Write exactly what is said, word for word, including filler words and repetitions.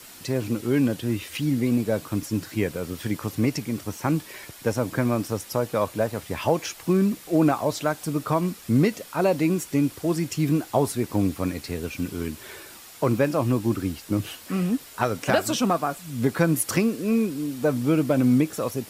ätherischen Ölen natürlich viel weniger konzentriert. Also für die Kosmetik interessant. Deshalb können wir uns das Zeug ja auch gleich auf die Haut sprühen, ohne Ausschlag zu bekommen, mit allerdings den positiven Auswirkungen von ätherischen Ölen. Und wenn es auch nur gut riecht. Ne? Mhm. Also klar, das ist schon mal was. Wir können es trinken. Da würde bei einem Mix aus